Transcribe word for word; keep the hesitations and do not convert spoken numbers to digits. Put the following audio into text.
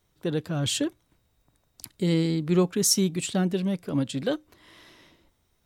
karşı e, bürokrasiyi güçlendirmek amacıyla